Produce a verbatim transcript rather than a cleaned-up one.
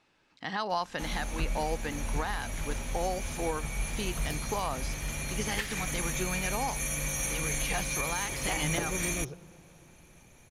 And how often have we all been grabbed with all four feet and claws because that isn't what they were doing at all. They were just relaxing and now...